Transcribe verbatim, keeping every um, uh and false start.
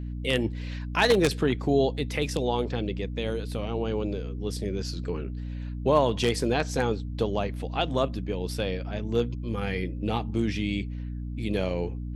And I think that's pretty cool. It takes a long time to get there. So I don't know when the listening to this is going, well, Jason, that sounds delightful. I'd love to be able to say I lived my not bougie, you know,